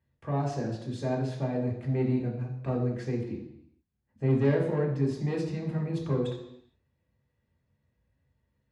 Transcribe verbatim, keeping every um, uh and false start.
process to satisfy the Committee of Public Safety. They therefore dismissed him from his post